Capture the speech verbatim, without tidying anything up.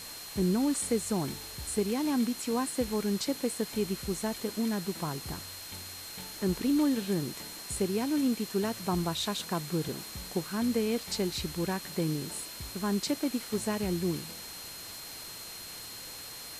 În noul sezon, seriale ambițioase vor începe să fie difuzate una după alta. În primul rând, serialul intitulat Bambașașca Bârâ, cu Hande Ercel și Burak Deniz, va începe difuzarea luni.